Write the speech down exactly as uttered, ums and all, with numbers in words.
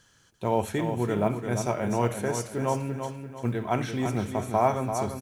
Daraufhin wurde Landmesser erneut festgenommen und im anschließenden Verfahren zur